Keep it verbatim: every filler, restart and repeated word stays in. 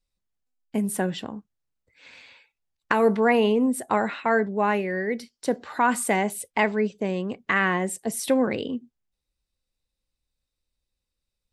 and social. Our brains are hardwired to process everything as a story.